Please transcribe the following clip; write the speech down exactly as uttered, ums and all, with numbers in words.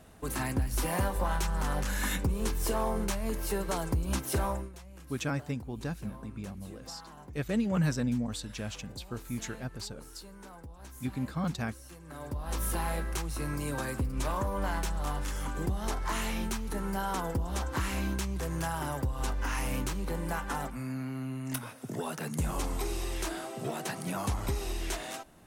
which I think will definitely be on the list. If anyone has any more suggestions for future episodes, you can contact